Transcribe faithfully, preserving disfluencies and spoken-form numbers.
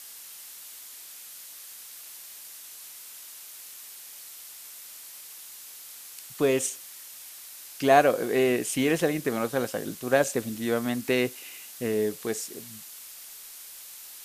Pues claro, eh, si eres alguien temeroso a las alturas, definitivamente, eh, pues